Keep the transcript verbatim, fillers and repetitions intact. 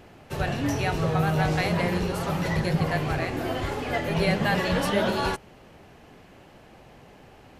Yang merupakan rangkaian dari Newsroom ketiga kita kemarin. Kegiatan ini sudah di